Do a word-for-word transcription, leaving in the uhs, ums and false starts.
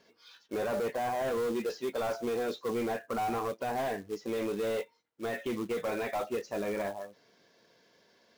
मेरा बेटा है वो भी दसवीं क्लास में है, उसको भी मैथ पढ़ाना होता है, इसलिए मुझे मैथ की बुकें पढ़ना काफी अच्छा लग रहा है।